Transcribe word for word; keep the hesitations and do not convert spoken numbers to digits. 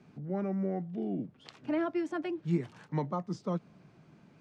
One or more boobs. Can I help you with something? Yeah, I'm about to start